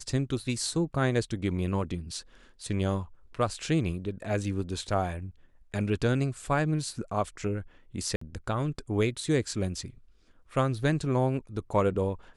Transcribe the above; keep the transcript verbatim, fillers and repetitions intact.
him to be so kind as to give me an audience. Signor Pastrini did as he was desired, and returning five minutes after, he said, "The Count awaits your Excellency." Franz went along the corridor